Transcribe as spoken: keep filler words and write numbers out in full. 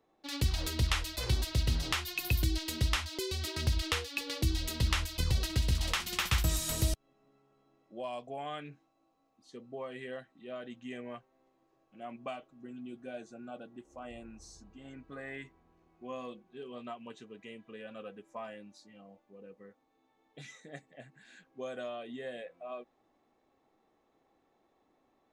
Wagwan, it's your boy here, Yardy Gamer, and I'm back bringing you guys another Defiance gameplay. Well, it was not much of a gameplay, another Defiance, you know, whatever. But uh, yeah, uh,